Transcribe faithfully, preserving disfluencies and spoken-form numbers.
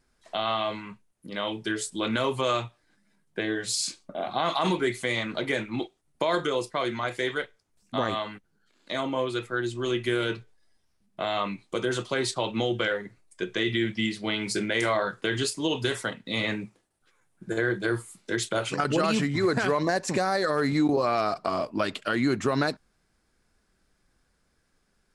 Um, you know, there's Lenovo. There's uh, I'm a big fan. Again, Barbell is probably my favorite. Right. Um, Elmo's I've heard is really good. Um, but there's a place called Mulberry that they do these wings, and they are they're just a little different, and they're they're they're special. Now, Josh, you... are you a drumettes guy, or are you uh, uh like are you a drumette?